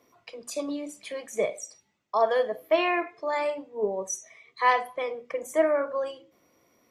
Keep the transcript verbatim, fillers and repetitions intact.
continues to exist, although the fair play rules have been considerably